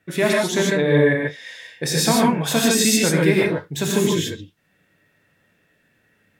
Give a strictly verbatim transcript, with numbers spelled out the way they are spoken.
halvfjerds procent af sæsonen, og så til sidst, når det gælder, så fryser de.